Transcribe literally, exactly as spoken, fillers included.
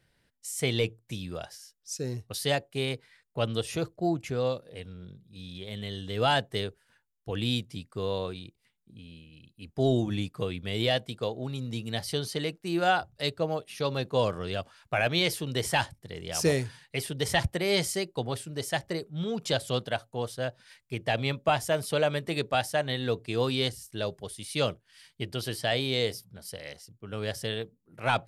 selectivas. Sí. O sea que cuando yo escucho en, y en el debate político y, y, y público y mediático una indignación selectiva, es como yo me corro, digamos. Para mí es un desastre, digamos. Sí. Es un desastre ese, como es un desastre muchas otras cosas que también pasan, solamente que pasan en lo que hoy es la oposición. Y entonces ahí es, no sé, no voy a hacer rap,